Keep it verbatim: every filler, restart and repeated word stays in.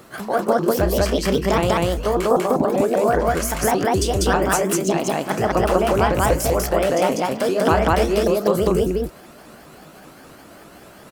बहुत बहुत बहुत शरीक कराएं तो दो और सप्लाई चेन भारत से जाए जाए मतलब कंपोनेंट भारत से एक्सपोर्ट करे जाए जाए तो भारत के लिए दोस्तों विन विन